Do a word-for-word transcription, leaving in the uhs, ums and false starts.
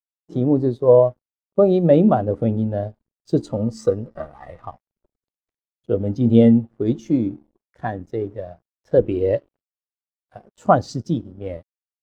题目就是说，婚姻美满的婚姻呢，是从神而来哈。所以我们今天回去看这个特别呃创世纪里面